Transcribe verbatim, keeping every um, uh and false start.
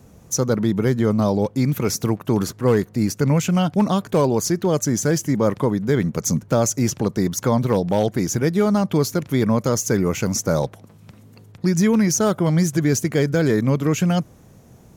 Sadarbība reģionālo infrastruktūras projektu īstenošanā un aktuālo situāciju saistībā ar covid deviņpadsmit, tās izplatības kontroli Baltijas reģionā, tostarp vienotās ceļošanas telpu. Līdz jūnija sākumam izdevies tikai daļai nodrošināt